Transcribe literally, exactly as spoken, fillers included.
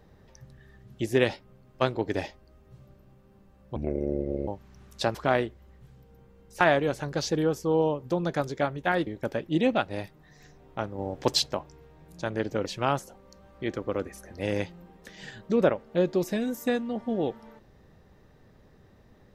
いずれバンコクでもうジャンプ会さえあるいは参加してる様子をどんな感じか見たいという方いればね、あのポチッとチャンネル登録しますというところですかね。どうだろう、えっと戦線の方